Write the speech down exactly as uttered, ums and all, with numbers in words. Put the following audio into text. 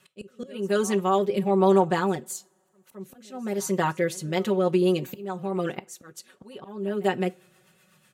including those involved in hormonal balance. From functional medicine doctors to mental well-being and female hormone experts, we all know that med-